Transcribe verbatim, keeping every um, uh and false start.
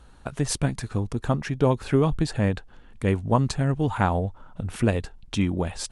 At this spectacle the country dog threw up his head, gave one terrible howl, and fled due west.